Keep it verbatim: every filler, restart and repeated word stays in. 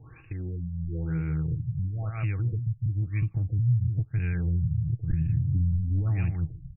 c'est euh, moi a priori j'ai compris pour que les joueurs